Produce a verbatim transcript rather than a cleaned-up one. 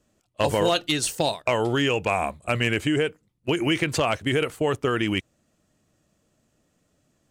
of, of a, what is far. A real bomb. I mean, if you hit, we, we can talk. If you hit at four thirty, we